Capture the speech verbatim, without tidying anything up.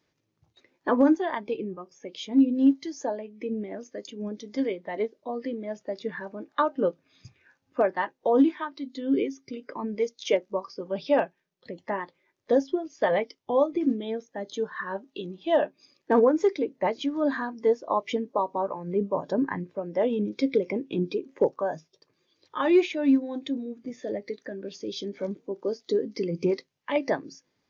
Now once you're at the inbox section, you need to select the mails that you want to delete. That is all the mails that you have on Outlook. For that, all you have to do is click on this checkbox over here. Click that. This will select all the mails that you have in here. Now once you click that, you will have this option pop out on the bottom, and from there you need to click on empty focused. Are you sure you want to move the selected conversation from focused to deleted items?